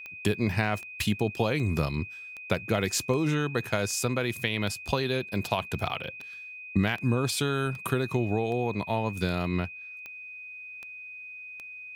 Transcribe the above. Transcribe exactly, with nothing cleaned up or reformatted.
didn't have people playing them that got exposure because somebody famous played it and talked about it. Matt Mercer, Critical Role, and all of them